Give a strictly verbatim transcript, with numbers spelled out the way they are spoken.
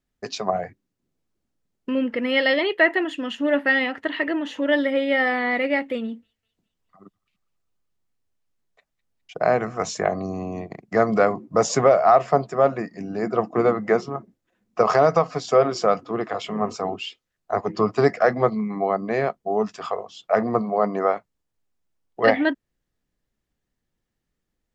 مبقتش معايا. ممكن هي الاغاني بتاعتها مش مشهورة فعلا، هي اكتر حاجة مشهورة اللي هي راجع تاني. مش عارف بس يعني جامدة أوي. بس بقى عارفة أنت بقى اللي, اللي يضرب كل ده بالجزمة. طب خلينا طب في السؤال اللي سألتهولك عشان ما نساهوش. أنا كنت قلت لك أجمد مغنية وقلت خلاص أجمد مغني بقى واحد. اجمد